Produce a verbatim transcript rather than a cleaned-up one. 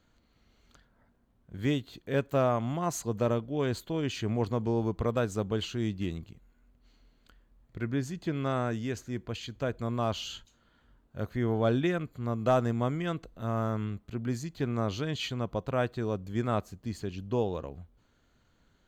Ведь это масло дорогое, стоящее, можно было бы продать за большие деньги. Приблизительно, если посчитать на наш эквивалент, на данный момент, э, приблизительно женщина потратила двенадцать тысяч долларов